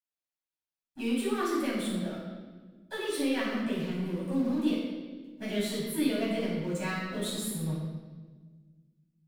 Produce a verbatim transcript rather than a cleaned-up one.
有一句话是这样说的：厄立垂亚和北韩有个共同点，那就是自由在这两个国家都是死盟。